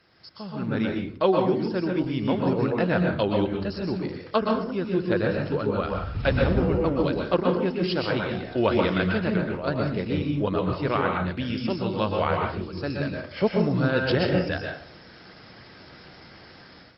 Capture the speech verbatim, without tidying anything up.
إسقاط المريء أو يغسل به موضع الألم أو يغتسل به. الرقية ثلاثة أنواع. النوع الأول الرقية الشرعية، وهي ما كان بالقرآن الكريم وما أثر عن النبي صلى الله عليه وسلم. حكمها جائزة.